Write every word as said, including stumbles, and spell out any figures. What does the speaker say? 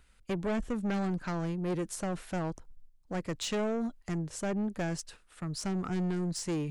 A breath of melancholy made itself felt, like a chill and sudden gust from some unknown sea.